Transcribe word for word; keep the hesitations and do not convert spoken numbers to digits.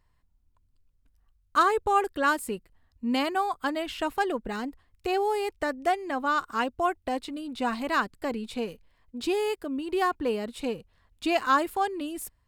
iPod classic, nano અને shuffle ઉપરાંત, તેઓએ તદ્દન નવા આઇપોડ ટચની જાહેરાત કરી છે, જે એક મીડિયા પ્લેયર છે જે આઇફોનની